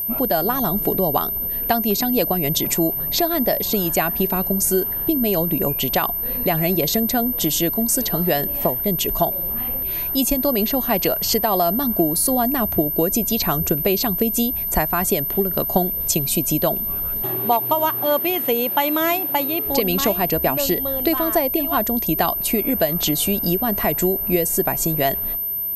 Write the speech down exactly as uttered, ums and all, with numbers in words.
部的拉朗府落网。当地商业官员指出，涉案的是一家批发公司，并没有旅游执照。两人也声称只是公司成员，否认指控。一千多名受害者是到了曼谷素万纳普国际机场准备上飞机，才发现扑了个空，情绪激动。 这名受害者表示，对方在电话中提到去日本只需一万泰铢，约四百新元。